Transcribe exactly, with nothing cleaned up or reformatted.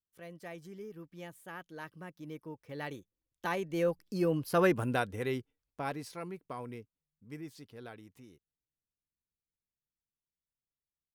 फ्रेन्चाइजीले रुपियाँ सात लाखमा किनेको खेलाडी ताइदेओक इओम सबैभन्दा धेरै पारिश्रमिक पाउने विदेशी खेलाडी थिए।